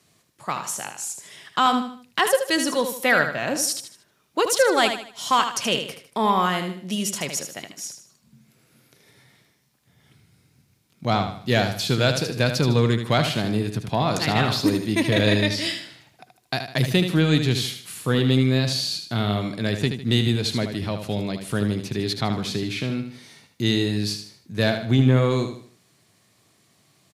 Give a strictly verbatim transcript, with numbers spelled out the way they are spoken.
process. Um, as a physical therapist, what's your like hot take on these types of things? Wow. Yeah. So that's a, that's a loaded question. I needed to pause, honestly, because I, I think really just framing this, um, and I think maybe this might be helpful in like framing today's conversation, is that we know